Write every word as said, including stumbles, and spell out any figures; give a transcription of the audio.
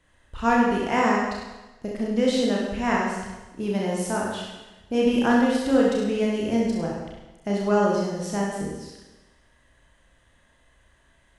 Part of the act, the condition of past, even as such, may be understood to be in the intellect, as well as in the senses.